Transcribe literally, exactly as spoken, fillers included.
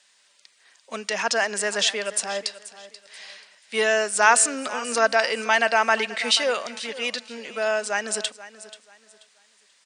Und er hatte eine sehr, sehr schwere Zeit. Wir saßen in, unserer, in meiner damaligen Küche und wir redeten über seine Situation.